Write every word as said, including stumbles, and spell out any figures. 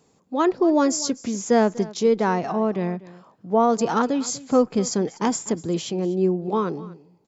One who wants to preserve the Jedi Order while the others focus on establishing a new one.